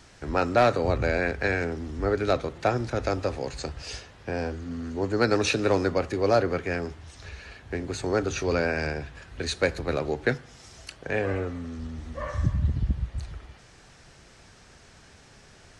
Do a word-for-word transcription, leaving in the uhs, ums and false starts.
mi ha dato, guarda, eh, eh, mi avete dato tanta tanta forza. Eh, ovviamente non scenderò nei particolari perché in questo momento ci vuole rispetto per la coppia. Eh,